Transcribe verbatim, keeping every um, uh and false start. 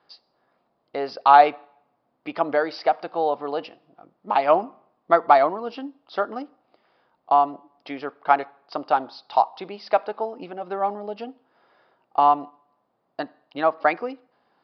is I become very skeptical of religion. My own, my, my own religion, certainly. Um, Jews are kind of sometimes taught to be skeptical even of their own religion. Um, and, you know, frankly,